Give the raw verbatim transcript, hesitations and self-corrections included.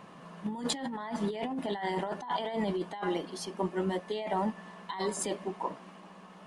Muchos más vieron que la derrota era inevitable y se comprometieron al seppuku.